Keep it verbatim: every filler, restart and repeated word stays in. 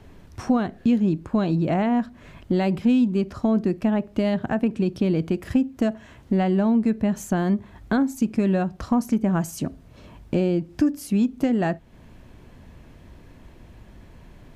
.iri.ir, la grille des trente caractères avec lesquels est écrite la langue persane ainsi que leur translittération. Et tout de suite, la